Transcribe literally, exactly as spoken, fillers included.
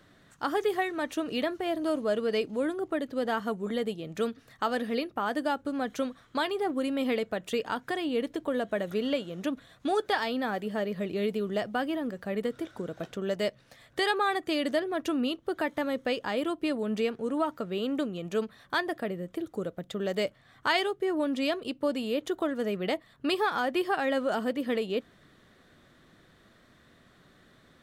அகதிகள் மற்றும் இடம்பெயர்ந்தோர் வருவதை ஒழுங்குபடுத்துவதாக உள்ளது என்றும் அவர்களின் பாதுகாப்பு மற்றும் மனித உரிமைகளை பற்றி அக்கறை எடுத்துக் கொள்ளப்படவில்லை என்றும் மூத்த ஐநா அதிகாரிகள் எழுதியுள்ள பகிரங்க கடிதத்தில் கூறப்பட்டுள்ளது. திறமான தேடுதல் மற்றும் மீட்பு கட்டமைப்பை ஐரோப்பிய ஒன்றியம் உருவாக்க வேண்டும் என்றும் அந்த கடிதத்தில் கூறப்பட்டுள்ளது. ஐரோப்பிய ஒன்றியம் இப்போது ஏற்றுக்கொள்வதை விட மிக அதிக அளவு அகதிகளை